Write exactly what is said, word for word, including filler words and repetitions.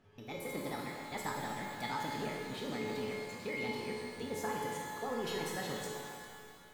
Embedded systems developer, desktop developer, DevOps engineer, machine learning engineer, security engineer, data scientist, quality assurance specialist.